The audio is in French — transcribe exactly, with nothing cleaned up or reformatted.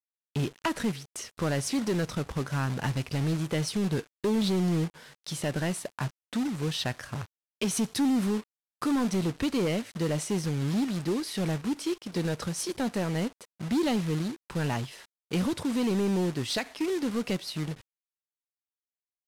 Et à très vite pour la suite de notre programme avec la méditation de Eugenio qui s'adresse à tous vos chakras. Et c'est tout nouveau. Commandez le P D F de la saison Libido sur la boutique de notre site internet be lively point life et retrouvez les mémos de chacune de vos capsules.